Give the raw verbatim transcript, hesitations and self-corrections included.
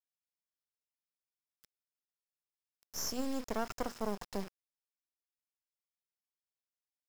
синий трактор фрукты